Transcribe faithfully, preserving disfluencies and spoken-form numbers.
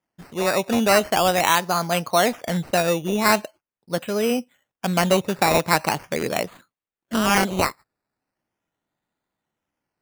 we are opening doors to Elevate Ag's online course, and so we have literally a Monday through Friday podcast for you guys. Um, yeah.